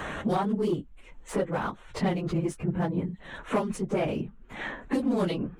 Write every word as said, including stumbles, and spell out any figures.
One week, said Ralph, turning to his companion. From today. Good morning.